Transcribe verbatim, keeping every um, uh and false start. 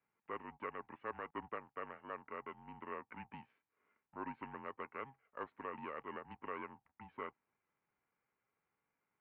Terencana bersama tentang tanah langka dan mineral kritis. Morrison mengatakan Australia adalah mitra yang bisa